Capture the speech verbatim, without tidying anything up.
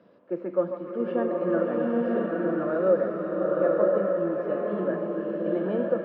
que se constituyan en organizaciones innovadoras, que aporten iniciativas, elementos